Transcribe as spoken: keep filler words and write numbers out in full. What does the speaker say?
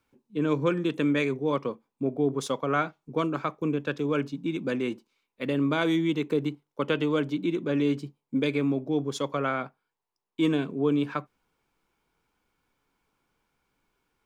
ina hollita mbege goto mo gobu sokola gondo hakkunde tatiwalji ɗiɗi ɓaleji eɗen mbawi wiide kadi ko tatiwalji ɗiɗi ɓaleji mbege mo gobu sokola ina woni hak